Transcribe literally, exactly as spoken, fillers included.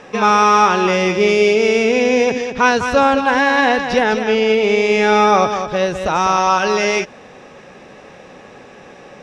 मालिही Hasan जमीओ खसाल